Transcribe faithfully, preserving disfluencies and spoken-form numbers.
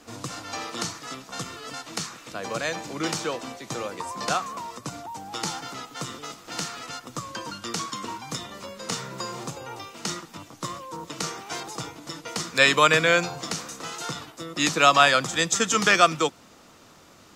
자, 이번엔 오른쪽 찍도록 하겠습니다. 네, 이번에는 이 드라마의 연출인 최준배 감독